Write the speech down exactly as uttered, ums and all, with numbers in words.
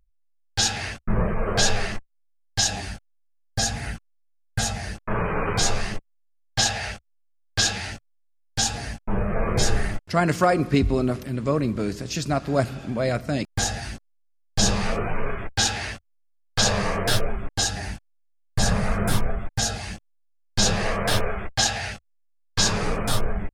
Trying to frighten people in the, in the voting booth. That's just not the way, the way I think.